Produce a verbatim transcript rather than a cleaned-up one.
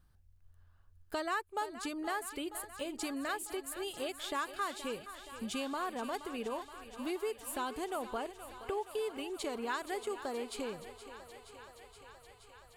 કલાત્મક જિમ્નાસ્ટિક્સ એ જિમ્નાસ્ટિક્સની એક શાખા છે જેમાં રમતવીરો વિવિધ સાધનો પર ટૂંકી દિનચર્યા રજૂ કરે છે.